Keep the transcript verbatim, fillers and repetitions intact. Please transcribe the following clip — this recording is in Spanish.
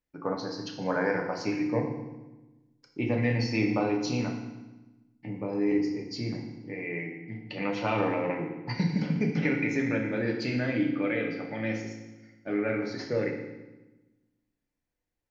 que conoces hecho como la Guerra Pacífico, y también este invade China, invade este, China, eh, que no es raro la verdad, creo que siempre han invadido China y Corea, los japoneses, a lo largo de su historia.